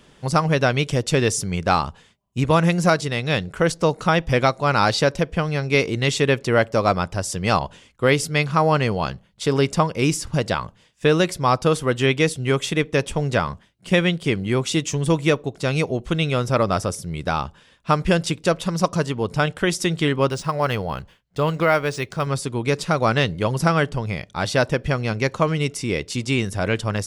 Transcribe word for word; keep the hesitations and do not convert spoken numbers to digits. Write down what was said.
정상회담이 개최됐습니다. 이번 행사 진행은 크리스털 카이 백악관 아시아 태평양계 이니셔티브 디렉터가 맡았으며 그레이스 맹 하원 의원, 칠리텅 에이스 회장, 필릭스 마토스 로드리게스 뉴욕 시립대 총장, 케빈 킴 뉴욕시 중소기업국장이 오프닝 연사로 나섰습니다. 한편 직접 참석하지 못한 크리스틴 길버드 상원의원, 돈 그라베스 이커머스국의 차관은 영상을 통해 아시아 태평양계 커뮤니티에 지지 인사를 전했습니다.